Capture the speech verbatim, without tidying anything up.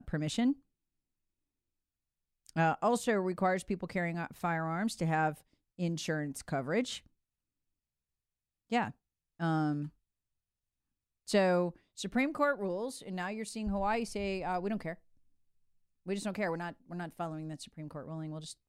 permission. Uh, also requires people carrying out firearms to have insurance coverage. Yeah. Um, so Supreme Court rules, and now you're seeing Hawaii say, uh, we don't care. We just don't care. We're not, we're not following that Supreme Court ruling. We'll just